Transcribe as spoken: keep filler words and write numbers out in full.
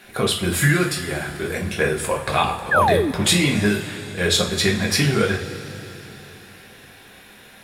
De er også blevet fyret, de er blevet anklaget for drab, og den politienhed, som betjenten tilhørte,